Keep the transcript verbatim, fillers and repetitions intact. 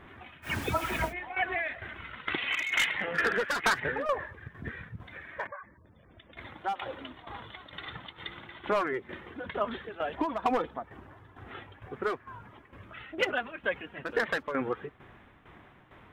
Dawaj. Co mi? No co mi się daj? Kurwa, hamuj spadł. Ustrów. Nie, no, włóż tak, Krystian. No cieszaj powiem włosy.